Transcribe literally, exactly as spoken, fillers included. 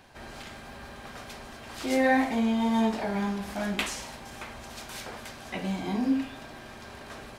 here and around the front again.